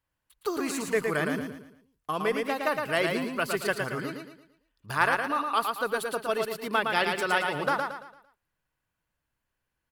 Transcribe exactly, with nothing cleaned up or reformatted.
त्यो रिस उठ्ने कुरा नि अमेरिकाका ड्राइभिङ प्रशिक्षकहरूले भारतमा अस्तव्यस्त परिस्थितिमा गाडी चलाएको हुँदा